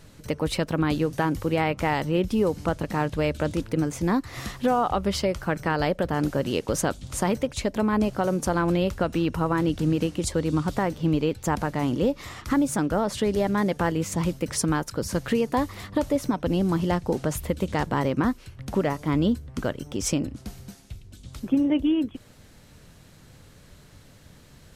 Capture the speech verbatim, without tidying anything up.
साहित्यको क्षेत्रमा योगदान पुर्याएका रेडियो पत्रकारद्वय प्रदीप तिमल सिन्हा र अभिषेक खड्कालाई प्रदान गरिएको छ। साहित्यिक क्षेत्रमा नै कलम चलाउने कवि भवानी घिमिरेकी छोरी महता घिमिरे चापागाईले हामीसँग अस्ट्रेलियामा नेपाली साहित्यिक समाजको सक्रियता र त्यसमा पनि महिलाको उपस्थितिका बारेमा कुराकानी गरेकी छिन्। जिन्दगी